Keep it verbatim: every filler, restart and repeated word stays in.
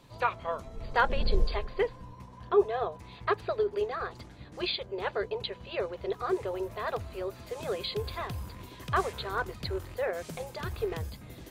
Stop her. Stop Agent Texas? Oh no, absolutely not. We should never interfere with an ongoing battlefield simulation test. Our job is to observe and document.